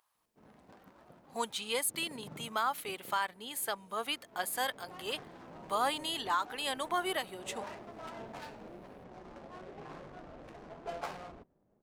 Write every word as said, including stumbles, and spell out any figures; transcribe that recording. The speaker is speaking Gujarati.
હું જીએસટી નીતિમાં ફેરફારની સંભવિત અસર અંગે ભયની લાગણી અનુભવી રહ્યો છું.